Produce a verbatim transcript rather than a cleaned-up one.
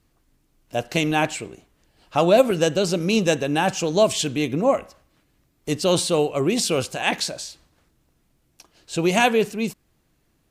That came naturally. However, that doesn't mean that the natural love should be ignored. It's also a resource to access. So we have here three